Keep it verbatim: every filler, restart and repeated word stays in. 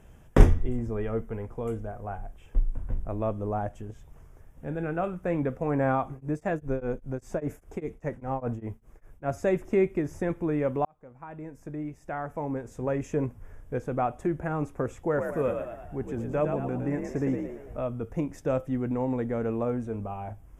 easily open and close that latch. I love the latches. And then another thing to point out, this has the, the Safe Kick technology. Now, Safe Kick is simply a block of high-density styrofoam insulation that's about two pounds per square foot, which is double the density of the pink stuff you would normally go to Lowe's and buy.